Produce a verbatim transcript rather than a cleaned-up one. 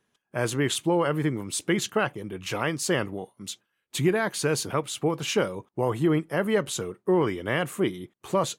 as we explore everything from space kraken to giant sandworms. To get access and help support the show while hearing every episode early and ad-free, plus